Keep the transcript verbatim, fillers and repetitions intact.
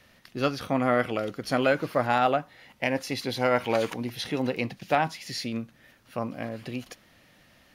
Dus dat is gewoon heel erg leuk. Het zijn leuke verhalen. En het is dus heel erg leuk om die verschillende interpretaties te zien van uh, drie